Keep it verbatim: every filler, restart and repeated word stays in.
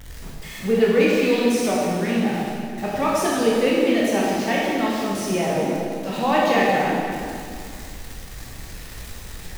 With a refueling stop in Reno, approximately thirty minutes after taking off from Seattle, the hijacker